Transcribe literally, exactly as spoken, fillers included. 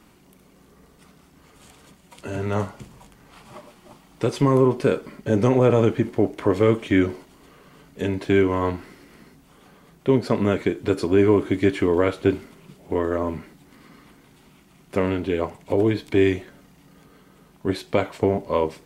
And uh, that's my little tip. And don't let other people provoke you into um, doing something that could, that's illegal. It could get you arrested or um, thrown in jail. Always be respectful of